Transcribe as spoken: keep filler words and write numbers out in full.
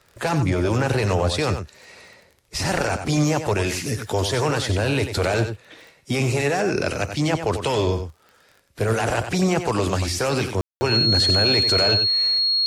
cambio, de una renovación. Esa rapiña por el, el Consejo Nacional Electoral y en general la rapiña por todo, pero la rapiña por los magistrados del Consejo Nacional Electoral